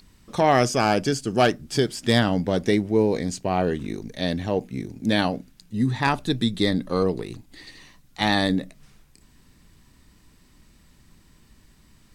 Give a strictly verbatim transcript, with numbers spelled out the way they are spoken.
car aside, just to write tips down, but they will inspire you and help you. Now, you have to begin early. And